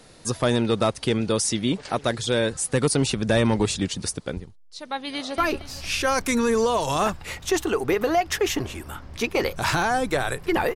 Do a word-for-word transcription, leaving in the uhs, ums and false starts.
bardzo fajnym dodatkiem do C V, a także z tego, co mi się wydaje, mogło się liczyć do stypendium. Trzeba wiedzieć, że... Right. Shockingly low, huh? It's just a little bit of electrician humor. Do you get it? I got it. You know,